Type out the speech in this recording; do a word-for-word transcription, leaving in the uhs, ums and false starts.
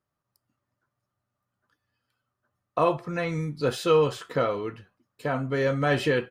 Opening the source code can be a measure